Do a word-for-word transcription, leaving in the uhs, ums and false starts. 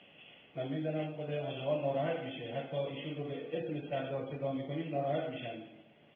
من میدونم خود آنجوان ناراحت میشه، حتی ایشون رو به اسم سردار صدا میکنیم ناراحت میشن.